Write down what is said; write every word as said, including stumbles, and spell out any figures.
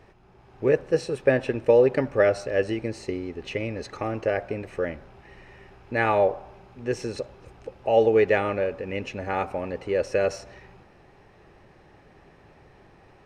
With the suspension fully compressed, as you can see, the chain is contacting the frame. Now, this is all the way down at an inch and a half on the T S S.